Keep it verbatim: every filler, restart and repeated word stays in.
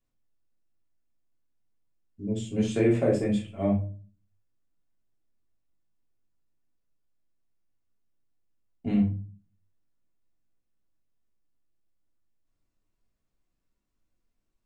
مش مش شايفها اسينشال، اه. امم.